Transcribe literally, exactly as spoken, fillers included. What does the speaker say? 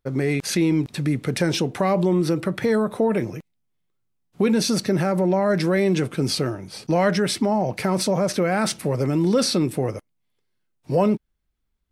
that may seem to be potential problems and prepare accordingly. Witnesses can have a large range of concerns, large or small. Counsel has to ask for them and listen for them. One